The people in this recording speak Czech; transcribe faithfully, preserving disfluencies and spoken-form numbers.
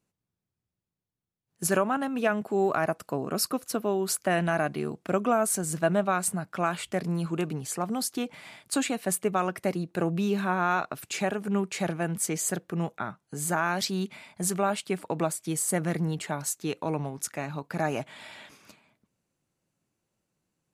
S Romanem Jankou a Radkou Roskovcovou jste na Radiu Proglas. Zveme vás na Klášterní hudební slavnosti, což je festival, který probíhá v červnu, červenci, srpnu a září, zvláště v oblasti severní části Olomouckého kraje.